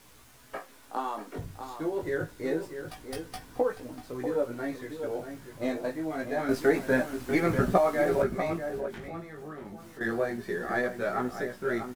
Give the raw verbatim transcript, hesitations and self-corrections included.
Um, stool here is, is porcelain, so we do have a nicer stool, and I do want to demonstrate that even for tall guys like me, plenty of room for your legs here. I have to, I'm six three.